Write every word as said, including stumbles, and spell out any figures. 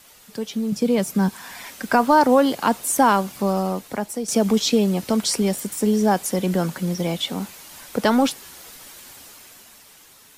Это очень интересно. Какова роль отца в процессе обучения, в том числе социализации ребенка незрячего? Потому что